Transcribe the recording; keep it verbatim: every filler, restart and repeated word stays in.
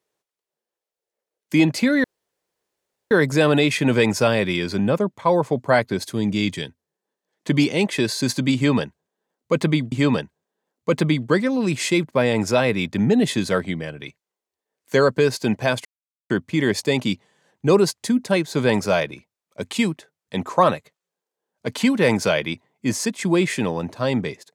The interior examination of anxiety is another powerful practice to engage in. To be anxious is to be human, but to be human, but to be regularly shaped by anxiety diminishes our humanity. Therapist and pastor Peter Stanke noticed two types of anxiety, acute and chronic. Acute anxiety is situational and time-based.